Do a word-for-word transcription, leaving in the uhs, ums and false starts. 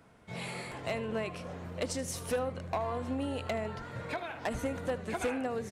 and like it just filled all of me, and I think that the thing that was